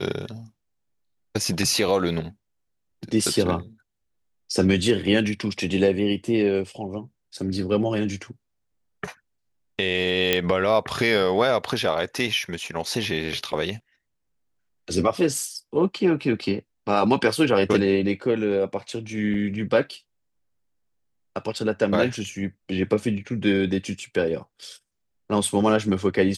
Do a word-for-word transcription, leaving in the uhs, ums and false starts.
Euh, ah, c'est Dessira le nom. Ça te... Dessira. Ça me dit rien du tout. Je te dis la vérité, euh, Frangin. Ça me dit vraiment rien du tout. Et bah là après euh, ouais après j'ai arrêté, je me suis lancé, j'ai j'ai travaillé. C'est parfait. c'est- Ok, ok, ok. Bah, moi, perso, j'ai arrêté Ouais. l'é- l'école euh, à partir du, du bac. À partir de la terminale, Ouais. je suis, j'ai pas fait du tout de- d'études supérieures. Là, en ce moment-là, je me focalise